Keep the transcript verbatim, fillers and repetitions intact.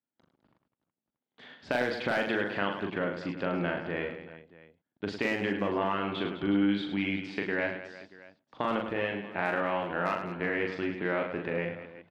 Cyrus tried to recount the drugs he'd done that day. The standard melange of booze, weed, cigarettes, Klonopin, Adderall, Neurontin variously throughout the day.